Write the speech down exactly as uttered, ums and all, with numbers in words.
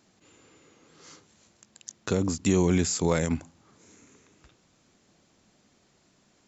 как сделали слайм